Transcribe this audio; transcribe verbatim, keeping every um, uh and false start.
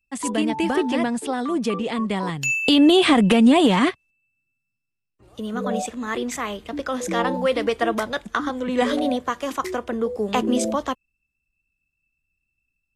Masih banyak banget memang selalu jadi andalan. Ini harganya ya? Ini mah kondisi kemarin, say. Tapi kalau sekarang gue udah better banget. Alhamdulillah. Ini nih pakai faktor pendukung Acne Spot.